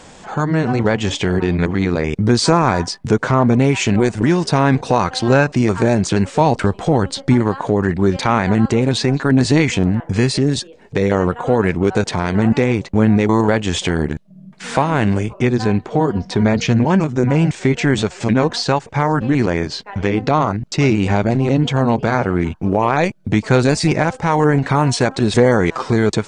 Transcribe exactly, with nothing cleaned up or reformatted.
permanently registered in the relay. Besides, the combination with real-time clocks let the events and fault reports be recorded with time and data synchronization. This is, they are recorded with the time and date when they were registered. Finally, it is important to mention one of the main features of Fanuc self-powered relays. They don't have any internal battery. Why? Because S E F powering concept is very clear to